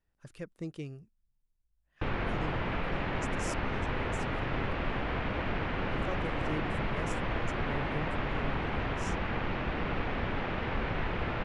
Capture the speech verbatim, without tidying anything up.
I've kept thinking, how anyone must despise me so very. I thought that the day before yesterday as I ran home from my own place.